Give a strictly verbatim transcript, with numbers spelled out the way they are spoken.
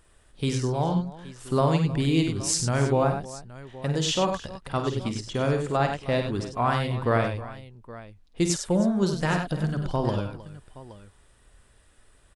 His long, flowing beard was snow-white, and the shock that covered his Jove-like head was iron-grey. His form was that of an Apollo.